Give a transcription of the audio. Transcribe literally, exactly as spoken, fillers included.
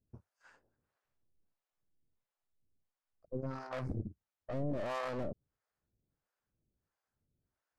اه اه اه لا.